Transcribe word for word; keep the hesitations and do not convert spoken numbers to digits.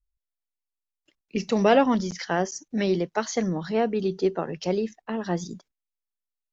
Il tombe alors en disgrâce, mais il est partiellement réhabilité par le calife Al-Rashid.